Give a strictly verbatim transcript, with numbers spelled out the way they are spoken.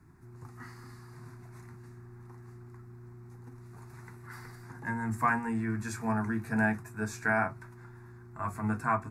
And then finally you just want to reconnect the strap uh, from the top of